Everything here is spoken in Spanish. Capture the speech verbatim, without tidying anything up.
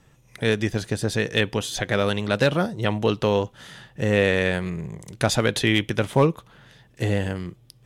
Eh, dices que ese, eh, pues se ha quedado en Inglaterra y han vuelto eh, Cassavetes y Peter Falk. Eh,